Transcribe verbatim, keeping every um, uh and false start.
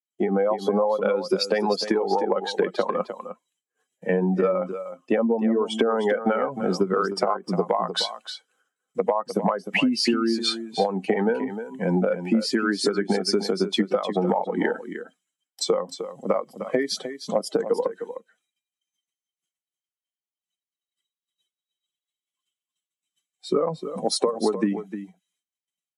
You may also know it as the stainless steel Rolex Daytona. And uh, the emblem you are staring at now is the very top of the box. The box that my P Series one came in, and that P Series designates this as a two thousand model year. So, without haste, let's take a look. So, we'll start with the